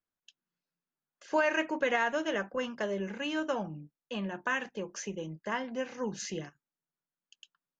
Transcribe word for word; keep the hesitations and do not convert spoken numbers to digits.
Fue recuperado de la cuenca del río Don, en la parte occidental de Rusia.